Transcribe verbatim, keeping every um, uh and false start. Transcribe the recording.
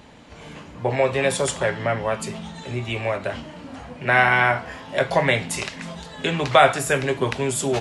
But more than subscribe, man, what it? I need you more than na a comment. You know, but it's something you can so